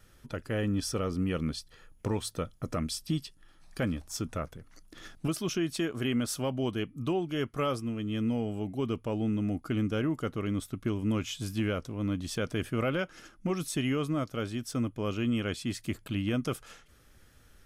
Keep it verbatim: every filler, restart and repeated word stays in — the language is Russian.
Такая несоразмерность. Просто отомстить. Конец цитаты. Вы слушаете «Время свободы». Долгое празднование Нового года по лунному календарю, который наступил в ночь с девятого на десятое февраля, может серьезно отразиться на положении российских клиентов